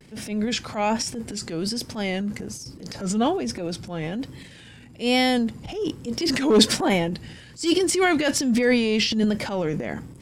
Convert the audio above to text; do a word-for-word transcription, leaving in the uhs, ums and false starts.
fingers crossed that this goes as planned, because it doesn't always go as planned. And hey, it did go as planned. So you can see where I've got some variation in the color there.